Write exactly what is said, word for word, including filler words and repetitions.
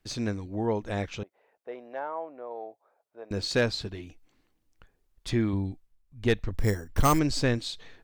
in the world, actually, they now know the necessity to get prepared. Common sense